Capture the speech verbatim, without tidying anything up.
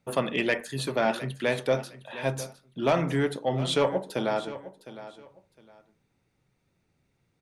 van elektrische wagens blijft dat het lang duurt om ze op te laden.